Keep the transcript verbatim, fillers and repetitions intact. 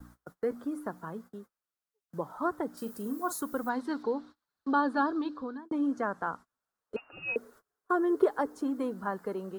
دفتر کی صفائی کی بہت اچھی ٹیم اور سپروائزر کو بازار میں کھونا نہیں چاہتا۔ ہم ان کی اچھی دیکھ بھال کریں گے۔